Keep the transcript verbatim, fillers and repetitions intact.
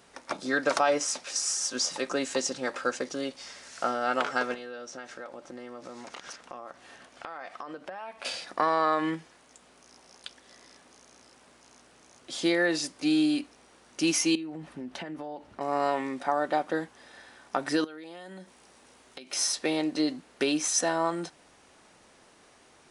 your device specifically fits in here perfectly. Uh, I don't have any of those, and I forgot what the name of them are. Alright, on the back, um, here's the D C ten volt um, power adapter, auxiliary in, expanded bass sound,